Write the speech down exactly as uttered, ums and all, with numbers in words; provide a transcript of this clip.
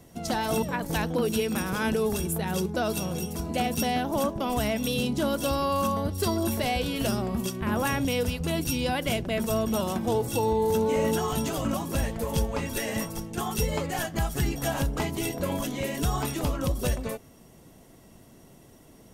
Chao akakode mahalo we sa utogan le fe ho ton we mi jodo tu fe ilo àwa me wí pé ji o de pe bobo hofo ye no jo lo fe to we be no vida d'Africa pe ji ton ye no jo lo fe to